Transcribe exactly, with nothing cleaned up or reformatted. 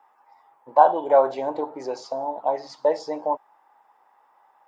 Dado o grau de antropização, as espécies encontradas